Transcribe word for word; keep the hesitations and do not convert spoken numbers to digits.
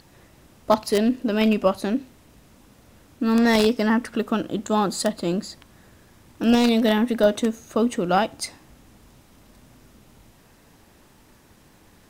button, the menu button, and on there you're going to have to click on advanced settings, and then you're going to have to go to photo light,